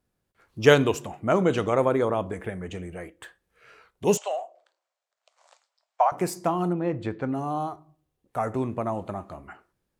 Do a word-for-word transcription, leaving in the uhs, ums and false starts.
जय हिंद दोस्तों, मैं हूं मेजर गौरव और आप देख रहे हैं मेजरली राइट। दोस्तों, पाकिस्तान में जितना कार्टून पना उतना कम है।